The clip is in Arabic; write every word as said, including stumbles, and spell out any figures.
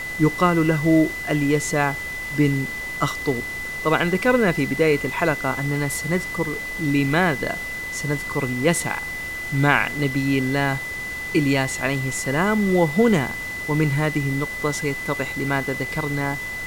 يقال له اليسع بن أخطوب. طبعا ذكرنا في بداية الحلقة أننا سنذكر لماذا سنذكر اليسع مع نبي الله إلياس عليه السلام، وهنا ومن هذه النقطة سيتضح لماذا ذكرنا